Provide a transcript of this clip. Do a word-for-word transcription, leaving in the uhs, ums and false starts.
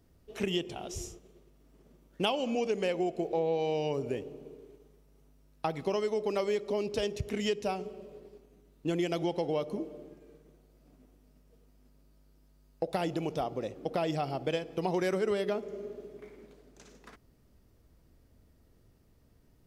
creators. Now umuthi meguku othe. Agikorwo wiguku na we content creator, nyonia na guoko gwaku. Okai de mutabure, okai haha mbere, tumahure ruhi rwega.